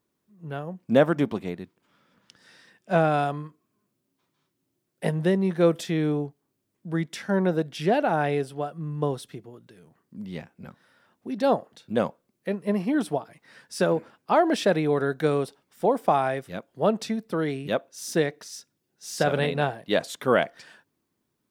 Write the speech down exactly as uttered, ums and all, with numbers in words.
No. Never duplicated. Um, and then you go to Return of the Jedi is what most people would do. Yeah, no. We don't. No. And and here's why. So our machete order goes four, five, yep. one, two, three, yep. six, seven, seven eight, nine. Yes, correct.